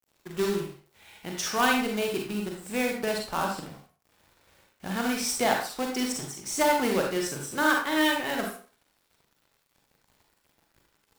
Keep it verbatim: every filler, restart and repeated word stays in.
you're doing and trying to make it be the very best possible. Now, how many steps? What distance? Exactly what distance? Not, eh, kind of.